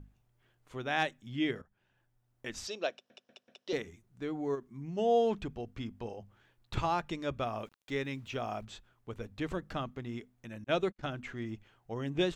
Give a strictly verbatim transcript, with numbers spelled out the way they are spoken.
for that year, it seemed like day there were multiple people talking about getting jobs with a different company in another country or in this